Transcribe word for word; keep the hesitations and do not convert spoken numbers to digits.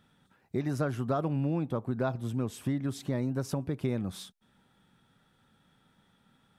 Eles ajudaram muito a cuidar dos meus filhos que ainda são pequenos.